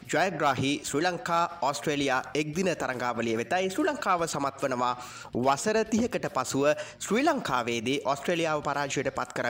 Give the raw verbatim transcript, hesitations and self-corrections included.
ජයග්‍රාහී ශ්‍රී ලංකා ඕස්ට්‍රේලියා එක්දින තරඟාවලිය වෙතයි ශ්‍රී ලංකාව සමත් වනවා වසර තිහකට පසුව ශ්‍රී ලංකාවේදී ඕස්ට්‍රේලියාව පරාජයට පත් කර